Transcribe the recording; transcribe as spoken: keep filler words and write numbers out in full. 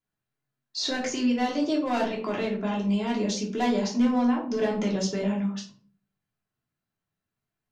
Su actividad le llevó a recorrer balnearios y playas de moda durante los veranos.